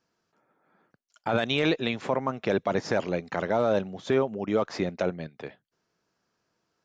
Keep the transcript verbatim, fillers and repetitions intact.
A Daniel le informan que al parecer la encargada del museo murió accidentalmente.